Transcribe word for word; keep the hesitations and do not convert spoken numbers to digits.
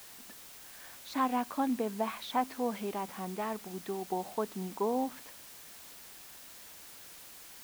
شرکان به وحشت و حیرت اندر بود و با خود می‌گفت